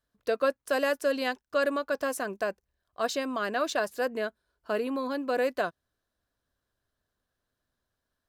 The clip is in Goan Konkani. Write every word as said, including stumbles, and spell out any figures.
म्हणटकच चल्या चलयांक कर्म कथा सांगतात अशें मानवशास्त्रज्ञ हरी मोहन बरयता.